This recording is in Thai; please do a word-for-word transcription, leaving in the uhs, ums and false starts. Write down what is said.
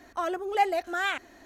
อ๋อแล้วเพิ่งเล่นเล็กมาก